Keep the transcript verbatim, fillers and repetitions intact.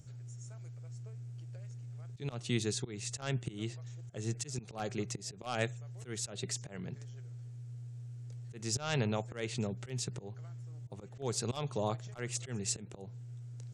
Do not use a Swiss timepiece, as it isn't likely to survive through such experiment. The design and operational principle of a quartz alarm clock are extremely simple.